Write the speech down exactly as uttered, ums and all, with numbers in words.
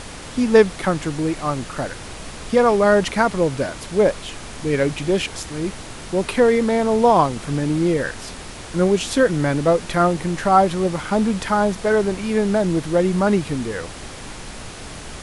he lived comfortably on credit. He had a large capital of debts which, laid out judiciously, will carry a man along for many years, and in which certain men about town contrive to live a hundred times better than even men with ready money can do.